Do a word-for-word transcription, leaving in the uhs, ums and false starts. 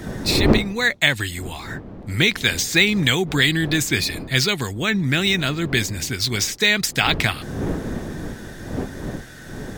Shipping wherever you are. Make the same no-brainer decision as over one million other businesses with Stamps dot com.